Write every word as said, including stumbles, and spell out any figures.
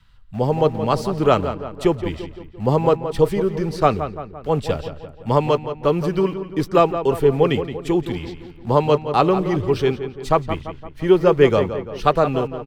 মোহাম্মদ মাসুদ রানা চব্বিশ, মোহাম্মদ ছফিরউদ্দিন সানু পঞ্চাশ, মোহাম্মদ তমজিদুল ইসলাম ওরফে মনি চৌত্রিশ, মোহাম্মদ আলমগীর হোসেন ছাব্বিশ, ফিরোজা বেগম সাতান্ন